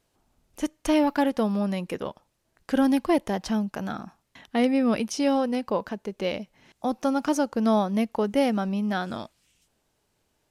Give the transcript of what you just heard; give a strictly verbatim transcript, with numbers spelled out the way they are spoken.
絶対わかると思うねんけど、黒猫やったらちゃうんかな。あゆみも一応猫を飼ってて、夫の家族の猫で、まあみんなあの